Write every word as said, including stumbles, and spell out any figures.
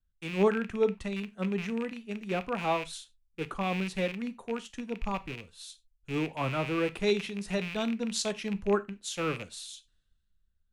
In order to obtain a majority in the upper house, the Commons had recourse to the populace, who on other occasions had done them such important service.